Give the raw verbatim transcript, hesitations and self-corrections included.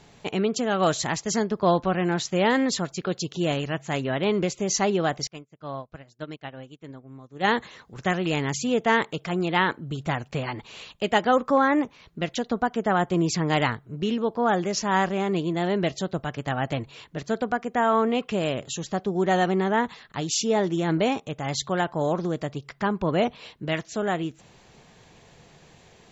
Hementxe gagoz, Aste Santuko oporren ostean, Zortziko txikia irratsaioaren beste saio bat eskaintzeko prest domekaro egiten dugun modura, urtarrilean hasi eta ekainera bitartean. Eta gaurkoan, bertso topaketa baten izan gara, Bilboko Alde Zaharrean egindaben bertso topaketa baten. Bertso topaketa honek e, sustatu gura dabena da, aisialdian be eta eskolako orduetatik kanpo be, bertsolaritz